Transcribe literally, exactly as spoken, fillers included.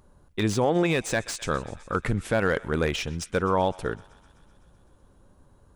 It is only its external or confederate relations that are altered.